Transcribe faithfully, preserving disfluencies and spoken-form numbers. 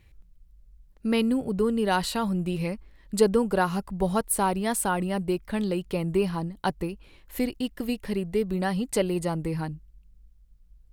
ਮੈਨੂੰ ਉਦੋਂ ਨਿਰਾਸ਼ਾ ਹੁੰਦੀ ਹੈ ਜਦੋਂ ਗ੍ਰਾਹਕ ਬਹੁਤ ਸਾਰੀਆਂ ਸਾੜੀਆਂ ਦੇਖਣ ਲਈ ਕਹਿੰਦੇ ਹਨ ਅਤੇ ਫਿਰ ਇੱਕ ਵੀ ਖ਼ਰੀਦੇ ਬਿਨਾਂ ਹੀ ਚੱਲੇ ਜਾਂਦੇ ਹਨ।